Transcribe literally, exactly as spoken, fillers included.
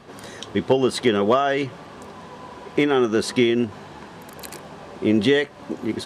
We pull the skin away, in under the skin, inject. You can